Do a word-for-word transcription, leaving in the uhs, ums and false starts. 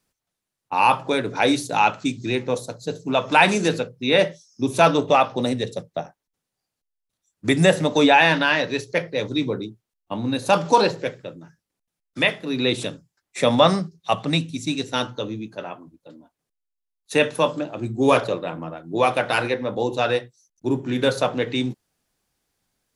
आपको एडवाइस आपकी ग्रेट और सक्सेसफुल अप्लाई नहीं दे सकती है, दूसरा दोस्तों आपको नहीं दे सकता है। बिजनेस में कोई आया ना आए, रिस्पेक्ट एवरीबॉडी, हमने सबको रिस्पेक्ट करना है। मेक रिलेशन, संबंध अपनी किसी के साथ कभी भी खराब नहीं करना है। सेफ स्वप में अभी गोवा चल रहा है हमारा, गोवा का टारगेट में बहुत सारे ग्रुप लीडर्स अपने टीम